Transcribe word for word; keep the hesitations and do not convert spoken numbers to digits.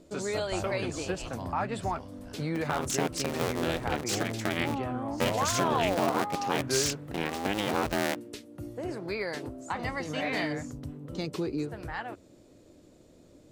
Really so crazy. Consistent. I just want you to have a good team and be really happy in general. Wow. Archetypes and many other. This is weird. I've never seen this. Can't quit you. What's the matter?